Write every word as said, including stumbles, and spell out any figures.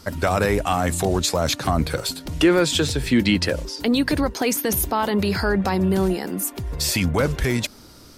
.ai forward slash contest. Give us just a few details. And you could replace this spot and be heard by millions. See webpage.